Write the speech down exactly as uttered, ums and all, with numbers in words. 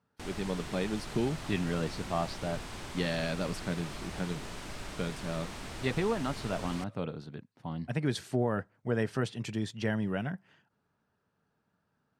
with him on the plane was cool. Didn't really surpass that. Yeah, that was kind of kind of burnt out. Yeah, people went nuts for that one. I thought it was a bit fine. I think it was four where they first introduced Jeremy Renner.